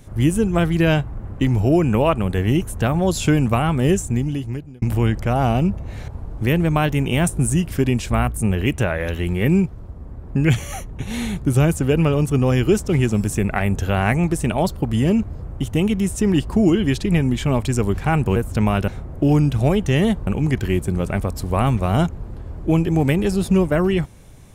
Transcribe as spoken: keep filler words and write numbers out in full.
Wir sind mal wieder im hohen Norden unterwegs, da wo es schön warm ist, nämlich mitten im Vulkan. Werden wir mal den ersten Sieg für den Schwarzen Ritter erringen. Das heißt, wir werden mal unsere neue Rüstung hier so ein bisschen eintragen, ein bisschen ausprobieren. Ich denke, die ist ziemlich cool. Wir stehen hier nämlich schon auf dieser Vulkanbrücke letzte Mal da. Und heute dann umgedreht sind, weil es einfach zu warm war. Und im Moment ist es nur very